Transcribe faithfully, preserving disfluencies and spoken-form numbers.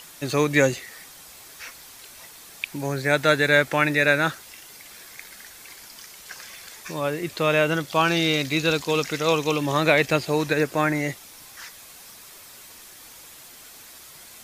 Saudi आज बहुत ज़्यादा जरा है पानी जरा है ना और इतो वाले पानी डीजल को पेट्रोल को महंगा इतना सऊदी पानी है।